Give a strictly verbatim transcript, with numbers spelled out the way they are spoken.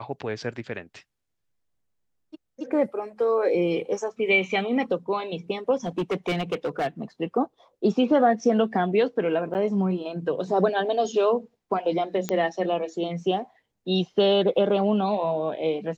puede ser diferente. Es que de pronto eh, es así de, si a mí me tocó en mis tiempos, a ti te tiene que tocar, ¿me explico? Y sí se van haciendo cambios, pero la verdad es muy lento. O sea, bueno, al menos yo, cuando ya empecé a hacer la residencia y ser erre uno o eh,